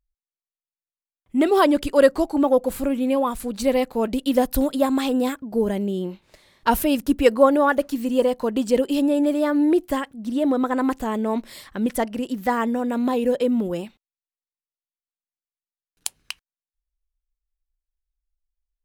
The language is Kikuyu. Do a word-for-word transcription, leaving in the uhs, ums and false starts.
Nĩ mũhanyũki ũrĩkũ kuma gũkũ bũrũri-inĩ wabunjire rekondi ithatũ ya mahenya ngũrani? Faith Kipyegon wandĩkithirie rekondi njerũ ihenya-inĩ rĩa mita ngiri ĩmwe magana matano, mita ngiri ithano na mairo ĩmwe.